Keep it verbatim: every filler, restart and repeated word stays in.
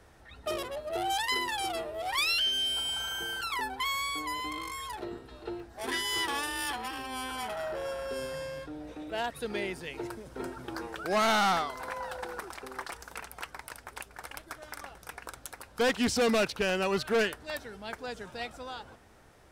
That's amazing. Wow. Thank you so much, Ken. That was great. My pleasure. My pleasure. Thanks a lot.